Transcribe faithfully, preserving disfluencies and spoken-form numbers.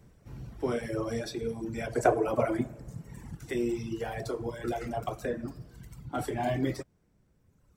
Pues hoy ha sido un día espectacular para mí y ya esto pues la guinda del pastel, ¿no? Al final el míster